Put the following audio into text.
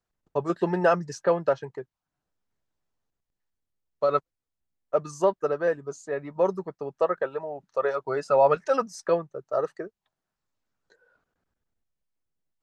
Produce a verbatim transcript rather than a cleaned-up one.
هو بيطلب مني اعمل ديسكاونت عشان كده. فانا آه، بالظبط انا بالي، بس يعني برضو كنت مضطر اكلمه بطريقه كويسه وعملت له ديسكاونت، انت عارف كده.